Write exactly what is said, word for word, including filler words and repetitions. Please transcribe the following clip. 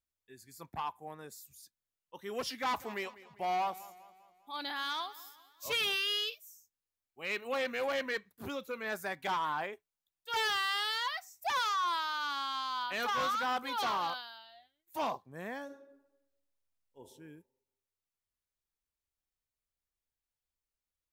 Let's get some popcorn. Let's... Okay, what you got for me, boss? Haunted house. Okay. Cheese. Wait, wait a minute, wait a minute. Filter me as that guy. Dress. Top. And first gotta be top. Fuck, man. Oh, shit.